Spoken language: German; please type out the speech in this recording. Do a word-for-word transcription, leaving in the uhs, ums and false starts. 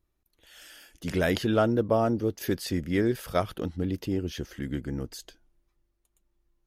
Die gleiche Landebahn wird für Zivil-, Fracht- und militärische Flüge genutzt.